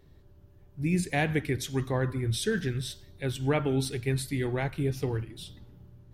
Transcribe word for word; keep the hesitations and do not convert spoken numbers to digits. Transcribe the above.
These advocates regard the insurgents as rebels against the Iraqi authorities.